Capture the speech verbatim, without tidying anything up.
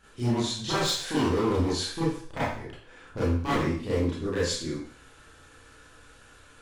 He was just feeling in his fifth pocket when Buddy came to the rescue.